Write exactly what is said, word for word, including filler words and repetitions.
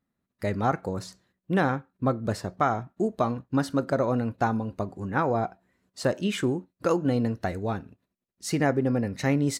kay Marcos na magbasa pa upang mas magkaroon ng tamang pag-unawa sa issue kaugnay ng Taiwan. Sinabi naman ng Chinese